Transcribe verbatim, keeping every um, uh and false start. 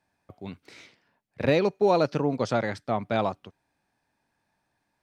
kun reilu puolet runkosarjasta on pelattu.